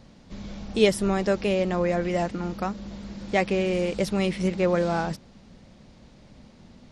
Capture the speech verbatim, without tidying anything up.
Y es un momento que no voy a olvidar nunca, ya que es muy difícil que vuelvas.